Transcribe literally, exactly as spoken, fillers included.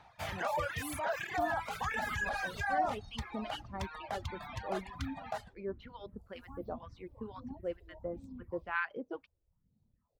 And the thing about I think so many times because it's, oh, you, you're too old to play with the dolls, you're too old to play with the this, with the that. It's okay